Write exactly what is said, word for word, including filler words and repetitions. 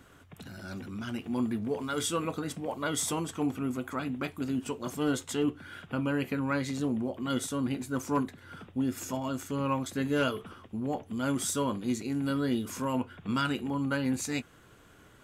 And Manic Monday, What No Sun. Look at this, What No Sun's come through for Craig Beckwith, who took the first two American races, and What No Sun hits the front with five furlongs to go. What No Sun is in the lead from Manic Monday in six.